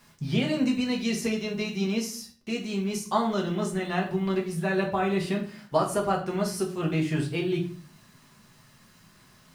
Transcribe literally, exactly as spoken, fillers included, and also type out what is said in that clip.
Yerin dibine girseydin dediğiniz, dediğimiz anlarımız neler? Bunları bizlerle paylaşın. WhatsApp hattımız sıfır beş yüz elli